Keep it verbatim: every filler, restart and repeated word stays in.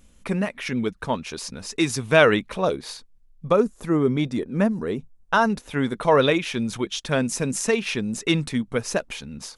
connection with consciousness is very close, both through immediate memory and through the correlations which turn sensations into perceptions.